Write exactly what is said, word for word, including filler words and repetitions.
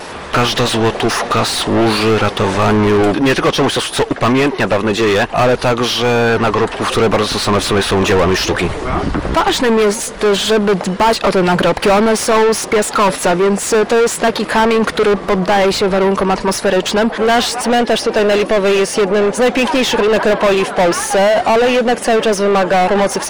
Każda złotówka służy ratowaniu nie tylko czemuś, co upamiętnia dawne dzieje, ale także nagrobków, które bardzo same w sobie są dziełami sztuki. Ważnym jest, żeby dbać o te nagrobki. One są z piaskowca, więc to jest taki kamień, który poddaje się warunkom atmosferycznym. Nasz cmentarz tutaj na Lipowej jest jednym z najpiękniejszych nekropolii w Polsce, ale jednak cały czas wymaga pomocy